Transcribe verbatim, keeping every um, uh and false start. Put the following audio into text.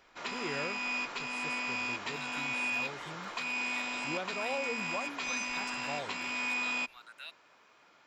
Here, persisted the would-be salesman, you have it all in one compact volume.